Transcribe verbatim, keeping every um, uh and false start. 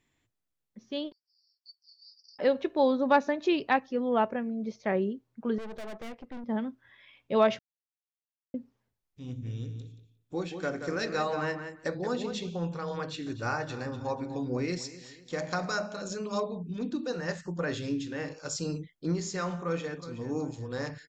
Sim, eu, tipo, uso bastante aquilo lá pra me distrair. Inclusive, eu tava até aqui pintando. Eu acho. Uhum. Poxa, cara, que legal, né? É bom a gente encontrar uma atividade, né, um hobby como esse, que acaba trazendo algo muito benéfico para a gente, né? Assim, iniciar um projeto novo, né?